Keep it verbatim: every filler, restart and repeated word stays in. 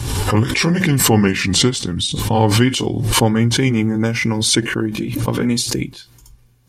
Electronic information systems are vital for maintaining the national security of any state.